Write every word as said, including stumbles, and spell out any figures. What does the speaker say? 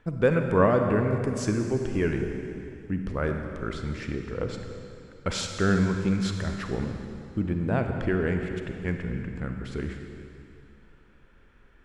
"I've been abroad during a considerable period," replied the person she addressed, a stern-looking Scotchwoman who did not appear anxious to enter into conversation.